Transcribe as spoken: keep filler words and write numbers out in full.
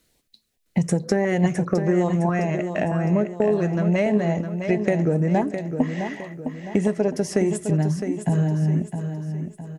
Eto, to je nekako to je bilo nekako moje, bilo moje, uh, moj pogled na mene, na mene prije pet godina. Prije pet godina. I zapravo to sve istina. Uh, uh,